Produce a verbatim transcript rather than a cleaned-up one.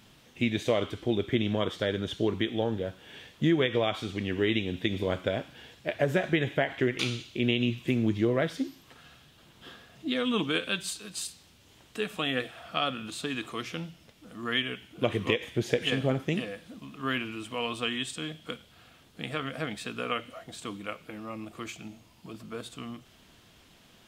he decided to pull the pin. He might have stayed in the sport a bit longer. You wear glasses when you're reading and things like that. Has that been a factor in, in, in anything with your racing? Yeah, a little bit. It's it's definitely harder to see the cushion, read it. Like a depth perception yeah, kind of thing? Yeah, read it as well as I used to. But I mean, having, having said that, I, I can still get up there and run the cushion with the best of them.